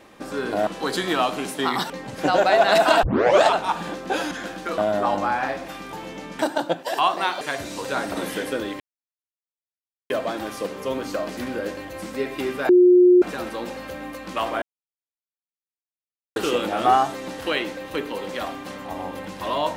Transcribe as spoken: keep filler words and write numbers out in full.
是委屈你了 ，Christine。老白男。老白。好，那开始投下你们神圣的一票，把你们手中的小金人直接贴在象中。老白可能会会投的票。哦，好喽。